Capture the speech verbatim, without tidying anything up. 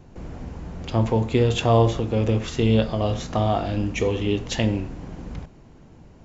Tom Charles and Georgette Chen